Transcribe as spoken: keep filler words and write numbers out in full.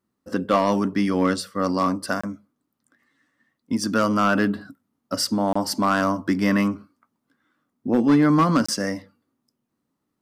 the doll would be yours for a long time. Isabel nodded, a small smile beginning. What will your mama say?